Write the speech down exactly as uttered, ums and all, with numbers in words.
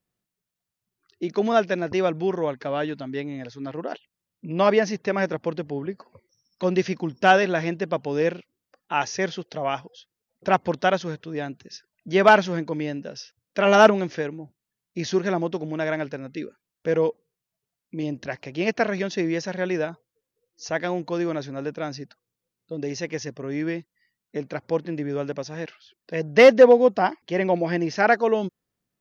y como una alternativa al burro o al caballo también en la zona rural. No habían sistemas de transporte público, con dificultades la gente para poder hacer sus trabajos, transportar a sus estudiantes, llevar sus encomiendas, trasladar a un enfermo, y surge la moto como una gran alternativa. Pero mientras que aquí en esta región se vivía esa realidad, sacan un Código Nacional de Tránsito donde dice que se prohíbe el transporte individual de pasajeros. Entonces, desde Bogotá quieren homogeneizar a Colombia